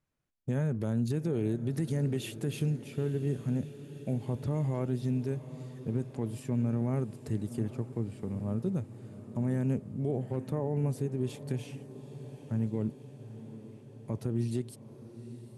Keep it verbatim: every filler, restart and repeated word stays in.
Yani bence de öyle. Bir de yani Beşiktaş'ın şöyle bir hani o hata haricinde evet pozisyonları vardı. Tehlikeli çok pozisyonu vardı da. Ama yani bu hata olmasaydı Beşiktaş hani gol atabilecek